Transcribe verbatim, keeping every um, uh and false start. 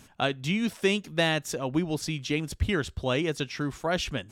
Uh, do you think that uh, we will see James Pierce play as a true freshman?